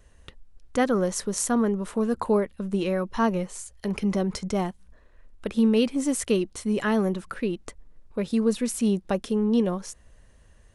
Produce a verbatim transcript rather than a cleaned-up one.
Daedalus was summoned before the court of the Areopagus and condemned to death, but he made his escape to the island of Crete, where he was received by King Minos.